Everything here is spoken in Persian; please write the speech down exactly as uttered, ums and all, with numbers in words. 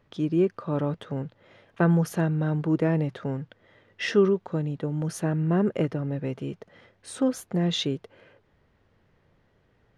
گیری کاراتون و مصمم بودنتون شروع کنید و مصمم ادامه بدید. سست نشید.